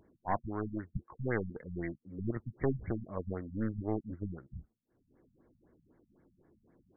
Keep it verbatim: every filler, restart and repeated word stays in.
Operators declared a notification of unusual events.